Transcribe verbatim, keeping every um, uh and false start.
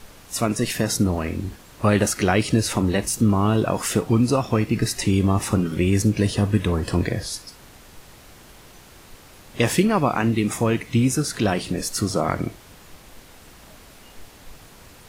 zwanzig Vers neun, weil das Gleichnis vom letzten Mal auch für unser heutiges Thema von wesentlicher Bedeutung ist. Er fing aber an, dem Volk dieses Gleichnis zu sagen.